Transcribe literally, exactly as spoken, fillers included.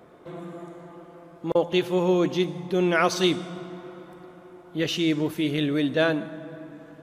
موقفه جد عصيب يشيب فيه الولدان